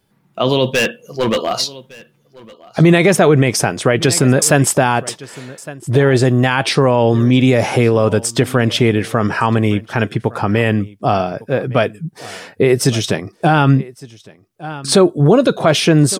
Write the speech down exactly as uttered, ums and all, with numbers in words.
a little bit, a little bit less. A little bit, a little bit less. I mean, I guess that would make sense, right? I mean, just, in the sense that, right? Just in the sense that there is a natural media halo that's differentiated from how many kind of people come in. Uh, uh, but it's interesting. Um, it's interesting. Um, so one of the questions